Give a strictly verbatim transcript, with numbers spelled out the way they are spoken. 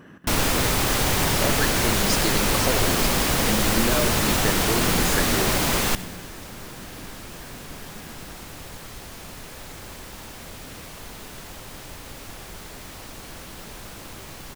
Everything's getting cold, and you know we've been waiting for you.